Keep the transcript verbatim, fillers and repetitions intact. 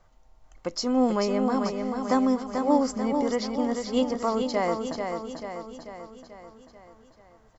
Почему у моей мамы самые вкусные пирожки на свете получаются?